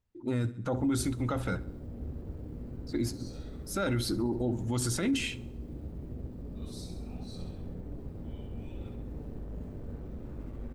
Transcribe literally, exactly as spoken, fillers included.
É, tal como eu sinto com café. Isso- Sério, você ou- você sente? Nossa, nossa.